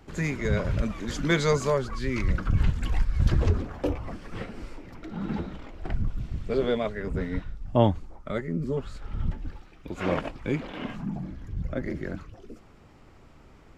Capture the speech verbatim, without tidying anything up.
Diga, os meus olhos digam. Estás a ver a marca que eu tenho aqui? Oh. Olha aqui no dorso. Outro lado. Aí. Olha o que é que é.